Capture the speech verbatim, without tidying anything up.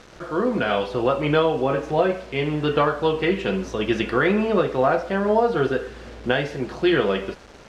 room now, so let me know what it's like in the dark locations. Like, is it grainy like the last camera was, or is it nice and clear like this?